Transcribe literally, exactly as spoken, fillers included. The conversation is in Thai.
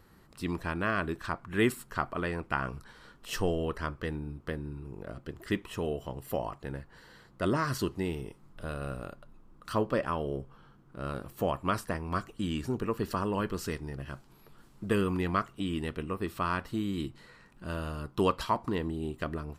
จิมคาน่าหรือขับดริฟต์ขับอะไรต่างๆโชว์ทำเป็นเป็นเป็นคลิปโชว์ของ Ford เนี่ยนะแต่ล่าสุดนี่เอ่อเขาไปเอาเอ่อ Ford Mustang Mach-E ซึ่งเป็นรถไฟฟ้า ร้อยเปอร์เซ็นต์ เนี่ยนะครับเดิมเนี่ย Mach-E เนี่ยเป็นรถไฟฟ้าที่เอ่อตัวท็อปเนี่ยมีกำลัง